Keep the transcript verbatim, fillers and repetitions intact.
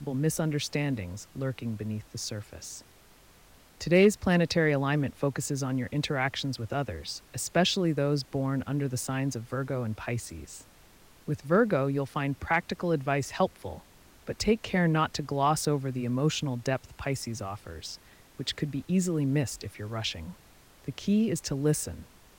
misunderstandings lurking beneath the surface. Today's planetary alignment focuses on your interactions with others, especially those born under the signs of Virgo and Pisces. With Virgo, you'll find practical advice helpful, but take care not to gloss over the emotional depth Pisces offers, which could be easily missed if you're rushing. The key is to listen,